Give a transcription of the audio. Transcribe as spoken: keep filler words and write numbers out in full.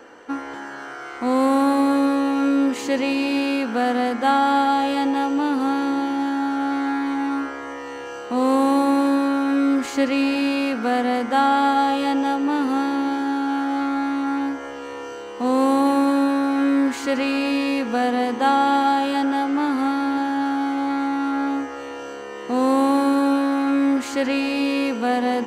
ओम श्री वरदाय नमः। ओम श्री वरदाय नमः। ओम श्री वरदाय नमः। ओम श्री वरदाय